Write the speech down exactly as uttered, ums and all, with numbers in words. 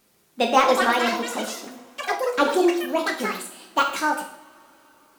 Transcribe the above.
that that was my invitation. I didn't recognize that called